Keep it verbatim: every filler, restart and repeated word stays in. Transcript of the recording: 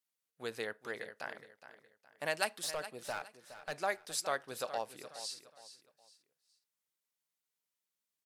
with their prayer time. And I'd like to start with that. I'd like to start with the obvious.